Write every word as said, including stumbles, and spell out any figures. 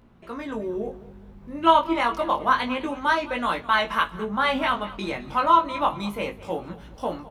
ก็ไม่รู้รอบที่แล้วก็บอกว่าอันนี้ดูไหม้ไปหน่อยปลายผักดูไหม้ให้เอามาเปลี่ยนพอรอบนี้บอกมีเศษผมผม